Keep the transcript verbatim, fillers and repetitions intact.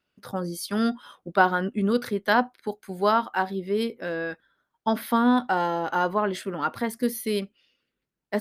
transition ou par un une autre étape pour pouvoir arriver, heu, enfin à à avoir les cheveux longs. Après est-ce que c'est